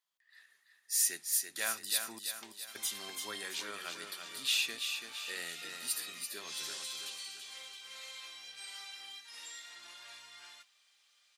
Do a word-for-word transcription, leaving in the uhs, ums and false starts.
Cette, cette gare dispose d'un bâtiment voyageur avec guichet et des distributeurs automatiques.